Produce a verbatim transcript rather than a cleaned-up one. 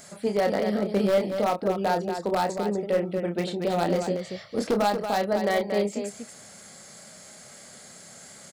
काफी ज्यादा यहाँ पे है, तो आप लोग लाजमी इसको वाच करें मिड टर्म की प्रिपरेशन के हवाले से। उसके बाद five one nine nine six